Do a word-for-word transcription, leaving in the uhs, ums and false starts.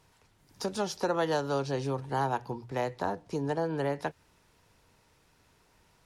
Tots els treballadors a jornada completa tindran dret a